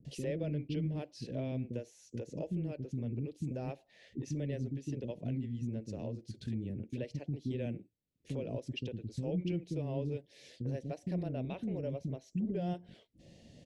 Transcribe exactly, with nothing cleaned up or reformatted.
selber ein Gym hat, ähm, das das offen hat, das man benutzen darf, ist man ja so ein bisschen darauf angewiesen, dann zu Hause zu trainieren. Und vielleicht hat nicht jeder ein voll ausgestattetes Home Gym zu Hause. Das heißt, was kann man da machen oder was machst du da,